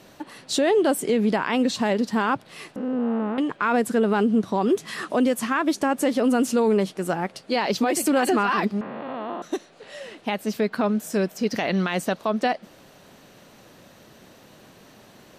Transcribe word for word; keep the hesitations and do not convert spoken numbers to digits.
Schön, dass ihr wieder eingeschaltet habt. Einen arbeitsrelevanten Prompt. Und jetzt habe ich tatsächlich unseren Slogan nicht gesagt. Ja, ich wollte du das machen. Herzlich willkommen zu T drei N Meisterprompter.